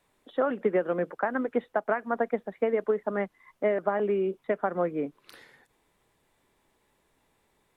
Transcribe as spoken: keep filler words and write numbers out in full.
σε όλη τη διαδρομή που κάναμε και στα πράγματα και στα σχέδια που είχαμε βάλει σε εφαρμογή.